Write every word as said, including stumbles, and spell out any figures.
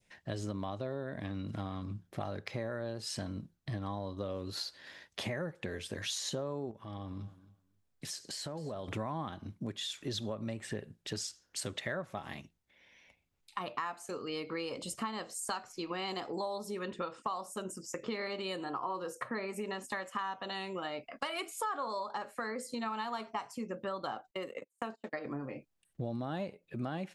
as the mother, and um, Father Karras, and and all of those characters. They're so um, it's so well drawn, which is what makes it just so terrifying. I absolutely agree. It just kind of sucks you in. It lulls you into a false sense of security, and then all this craziness starts happening. Like, but it's subtle at first, you know, and I like that too, the buildup. It, it's such a great movie. Well, my my